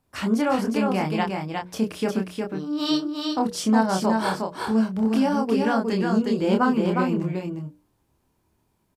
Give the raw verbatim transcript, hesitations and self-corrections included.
간지러워서 깬 게 아니라, 아니라 제 귀엽을 귀엽을 하고 지나가서, 지나가서 뭐야 뭐야 하고 일어났더니 이미 내 방에 물려있는